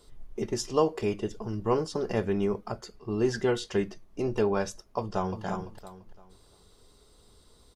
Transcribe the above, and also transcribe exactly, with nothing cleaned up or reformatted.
It is located on Bronson Avenue at Lisgar Street in the west of downtown.